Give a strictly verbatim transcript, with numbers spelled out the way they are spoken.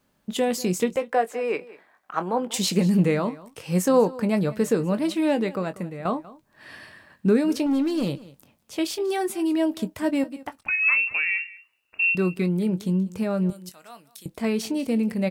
유지할 수 있을 때까지 안 멈추시겠는데요? 계속 그냥 옆에서 응원해 주셔야 될 것 같은데요. 노용식 님이 칠십 년생이면 기타 배우기 딱. 노규님, 김태원님처럼 기타의 신이 되는 그날